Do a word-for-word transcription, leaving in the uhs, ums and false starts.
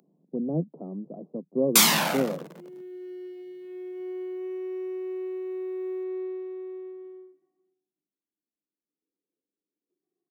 When night comes, I shall throw them outdoors.